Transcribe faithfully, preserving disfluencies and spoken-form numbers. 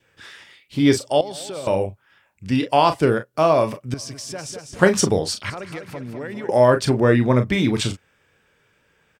He is also the author of The Success Principles, how to get from where you are to where you want to be, which is